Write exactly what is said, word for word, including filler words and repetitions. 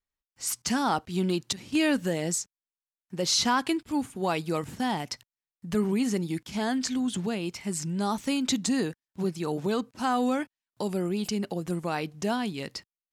Stop, you need to hear this. The shocking proof why you're fat. The reason you can't lose weight has nothing to do with your willpower, overeating, or the right diet.